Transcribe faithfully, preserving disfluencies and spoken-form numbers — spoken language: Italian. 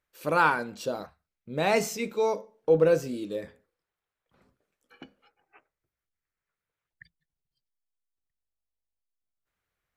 Francia, Messico o Brasile?